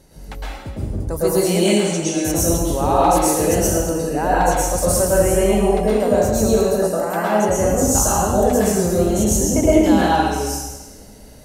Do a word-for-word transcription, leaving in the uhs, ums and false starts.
Talvez o medo de indignação atual, a esperança das autoridades, possa fazer romper aqui outras batalhas e avançar outras violências intermináveis.